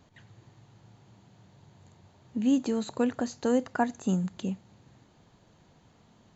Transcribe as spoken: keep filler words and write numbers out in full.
видео сколько стоит картинки